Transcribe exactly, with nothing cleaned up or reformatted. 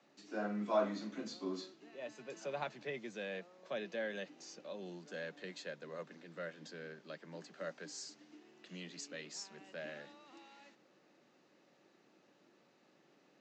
Um, values and principles. Yeah, so the, so the Happy Pig is a quite a derelict old uh, pig shed that we're hoping to convert into like a multi-purpose community space with uh,